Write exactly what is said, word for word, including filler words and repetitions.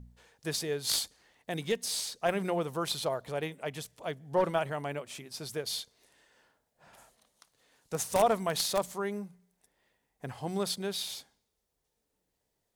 this is. And he gets, I don't even know where the verses are because I didn't, I just, I wrote them out here on my note sheet. It says this: the thought of my suffering and homelessness